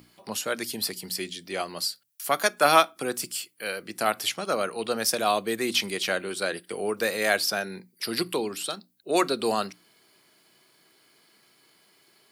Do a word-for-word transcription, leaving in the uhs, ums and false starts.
Atmosferde kimse kimseyi ciddiye almaz. Fakat daha pratik e, bir tartışma da var. O da mesela A B D için geçerli özellikle. Orada eğer sen çocuk doğurursan orada doğan